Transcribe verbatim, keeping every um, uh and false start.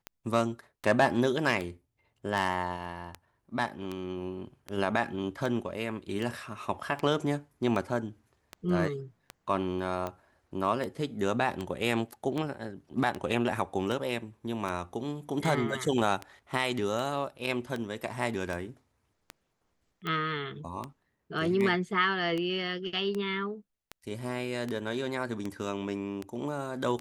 Vâng, cái bạn nữ này là bạn là bạn thân của em, ý là kh- học khác lớp nhá, nhưng mà thân. Đấy. Ừ. Còn ờ, nó lại thích đứa bạn của em, cũng là- bạn của em lại học cùng lớp em nhưng mà cũng cũng thân, nói À. chung là hai đứa em thân với cả hai đứa đấy. À. Đó. Thì Rồi nhưng hai mà sao là đi, ờ, gây nhau? thì hai đứa nó yêu nhau thì bình thường mình cũng ờ, đâu